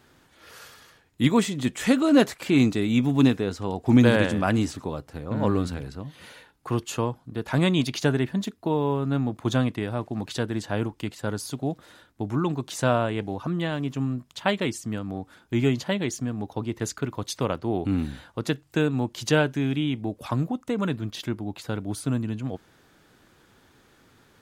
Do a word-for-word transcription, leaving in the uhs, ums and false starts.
이것이 이제 최근에 특히 이제 이 부분에 대해서 고민들이 네. 좀 많이 있을 것 같아요. 음. 언론사에서. 그렇죠. 근데 당연히 이제 기자들의 편집권은 뭐 보장이 돼야 하고 뭐 기자들이 자유롭게 기사를 쓰고 뭐 물론 그 기사의 뭐 함량이 좀 차이가 있으면 뭐 의견이 차이가 있으면 뭐 거기에 데스크를 거치더라도 음. 어쨌든 뭐 기자들이 뭐 광고 때문에 눈치를 보고 기사를 못 쓰는 일은 좀 없.